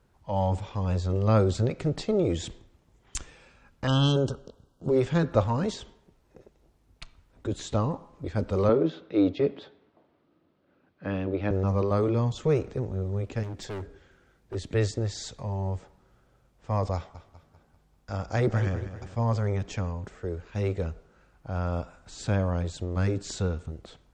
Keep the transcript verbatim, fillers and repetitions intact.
of highs and lows, and it continues. And we've had the highs, good start. We've had the lows, Egypt, and we had another low last week, didn't we, when we came to this business of Father uh, Abraham fathering a child through Hagar, uh, Sarai's maidservant.